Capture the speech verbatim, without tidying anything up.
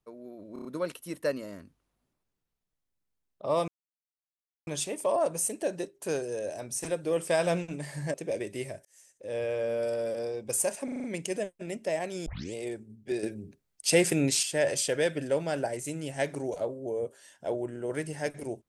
و- ودول كتير تانية يعني. اه انا شايف اه، بس انت اديت آه، امثله بدول فعلا هتبقى بايديها. آه، بس افهم من كده ان انت يعني ب- شايف ان الش- الشباب اللي هم اللي عايزين يهاجروا او او اللي اوريدي هاجروا